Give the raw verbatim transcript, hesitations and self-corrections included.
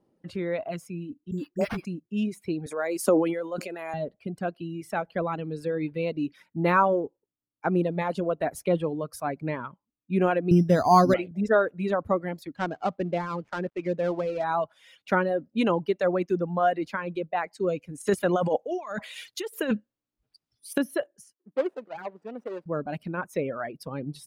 to your S E C East teams, right? So when you're looking at Kentucky, South Carolina, Missouri, Vandy, now, I mean, imagine what that schedule looks like now. You know what I mean? They're already, right. these are these are programs who are kind of up and down, trying to figure their way out, trying to, you know, get their way through the mud and trying to get back to a consistent level, or just to, to basically, I was going to say this word, but I cannot say it right. So I'm just